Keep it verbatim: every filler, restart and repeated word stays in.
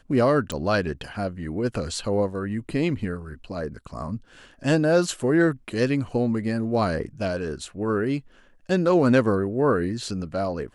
"We are delighted to have you with us, however you came here," replied the clown. "And as for your getting home again, why, that is worry, and no one ever worries in the Valley of